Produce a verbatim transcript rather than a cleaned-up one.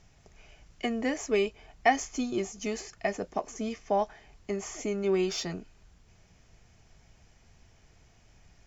In this way, S T is used as a proxy for insinuation.